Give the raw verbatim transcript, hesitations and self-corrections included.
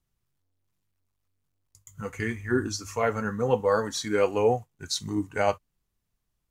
Okay, here is the five hundred millibar. We see that low. It's moved out